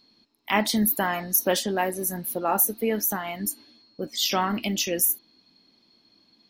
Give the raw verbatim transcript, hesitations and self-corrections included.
Achenstein specializes in philosophy of science with strong interests